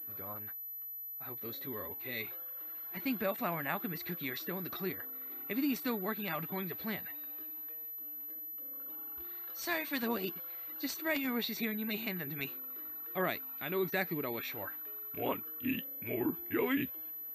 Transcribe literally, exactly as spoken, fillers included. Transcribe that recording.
gone. I hope those two are okay. I think Bellflower and Alchemist Cookie are still in the clear. Everything is still working out according to plan. Sorry for the wait. Just write your wishes here and you may hand them to me. Alright, I know exactly what I wish for. Want eat more jelly?